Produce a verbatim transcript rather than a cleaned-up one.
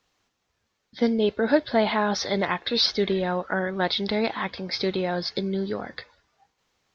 The Neighborhood Playhouse and Actors Studio are legendary acting studios in New York.